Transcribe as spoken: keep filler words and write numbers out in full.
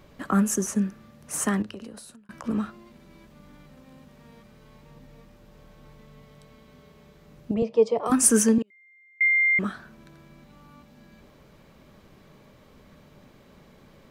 Ansızın sen geliyorsun aklıma. Bir gece ansızın